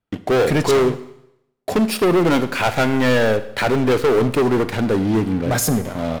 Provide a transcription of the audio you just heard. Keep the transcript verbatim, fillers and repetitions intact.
있고 그렇죠. 그 컨트롤을 그냥 그 가상의 다른 데서 원격으로 이렇게 한다 이 얘기인가요? 맞습니다. 아.